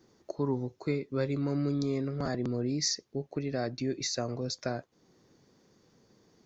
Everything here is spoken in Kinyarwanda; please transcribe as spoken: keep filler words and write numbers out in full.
gukora ubukwe barimo Munyentwari Maurice wo kuri Radio Isango Star